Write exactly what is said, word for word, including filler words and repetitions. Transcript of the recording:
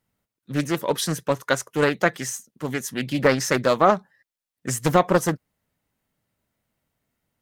widzów Options Podcast, która i tak jest, powiedzmy, giga inside'owa, z dwa procent